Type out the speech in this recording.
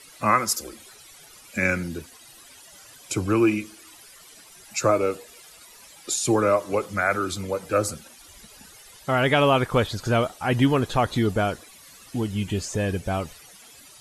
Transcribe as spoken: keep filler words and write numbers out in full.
honestly, and to really try to sort out what matters and what doesn't. All right, I got a lot of questions because I, I do want to talk to you about what you just said about